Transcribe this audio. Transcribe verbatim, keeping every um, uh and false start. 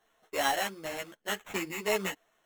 प्यारा मेहनत सीधी दे में